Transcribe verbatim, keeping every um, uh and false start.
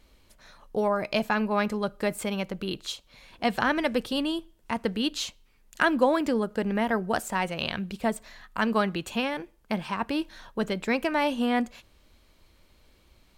or if I'm going to look good sitting at the beach. If I'm in a bikini at the beach, I'm going to look good no matter what size I am, because I'm going to be tan and happy with a drink in my hand